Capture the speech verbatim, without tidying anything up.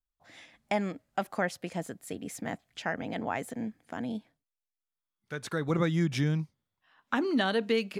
And, of course, because it's Zadie Smith, charming and wise and funny. That's great. What about you, June? I'm not a big